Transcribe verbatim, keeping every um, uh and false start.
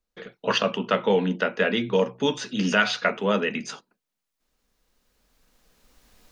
osatutako unitateari gorputz ildaskatua deritzo.